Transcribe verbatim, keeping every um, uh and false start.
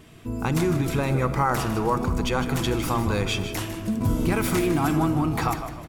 And you'll be playing your part in the work of the Jack and Jill Foundation. Get a free nine one one call.